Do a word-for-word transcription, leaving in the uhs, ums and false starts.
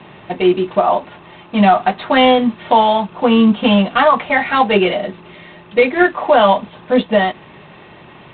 a baby quilt. You know, a twin, full, queen, king, I don't care how big it is. Bigger quilts present